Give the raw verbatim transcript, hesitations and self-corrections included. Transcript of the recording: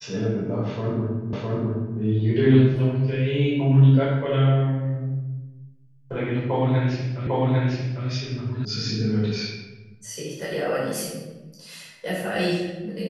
Sí, de todas formas, de todas formas. Y yo creo que nos tenemos que ahí comunicar para, para que nos podamos organizar para, podamos organizar para hacerlo. No sé si te parece. Sí, estaría buenísimo. Ya, Fabi,